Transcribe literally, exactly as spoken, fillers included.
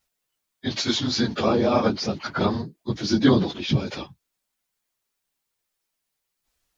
Inzwischen sind drei Jahre ins Land gegangen und wir sind immer noch nicht weiter.